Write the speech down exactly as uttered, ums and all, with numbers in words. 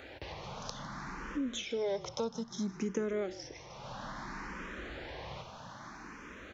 Джой, кто такие пидорасы?